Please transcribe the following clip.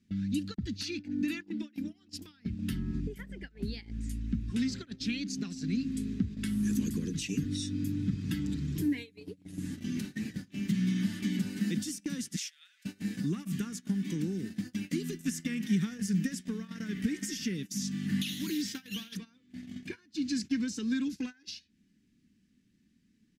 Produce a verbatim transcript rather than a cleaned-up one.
You've got the chick that everybody wants, mate. He hasn't got me yet. Well, he's got a chance, doesn't he? Have I got a chance? Maybe. It just goes to show, love does conquer all. Even for skanky hoes and desperado pizza chefs. What do you say, Bobo? Can't you just give us a little flash?